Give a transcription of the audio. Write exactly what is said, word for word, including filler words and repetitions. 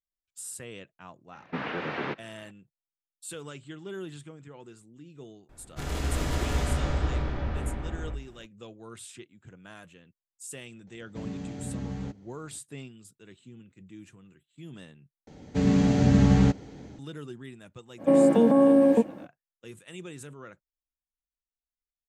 say it out loud. And so like you're literally just going through all this legal stuff. It's, legal stuff like, it's literally like the worst shit you could imagine, saying that they are going to do some of the worst things that a human could do to another human. Literally reading that, but like there's still a of that. Like if anybody's ever read a